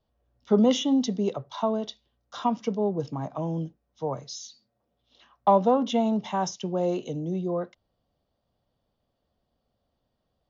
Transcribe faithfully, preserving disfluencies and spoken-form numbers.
Permission to be a poet comfortable with my own voice. Although Jane passed away in New York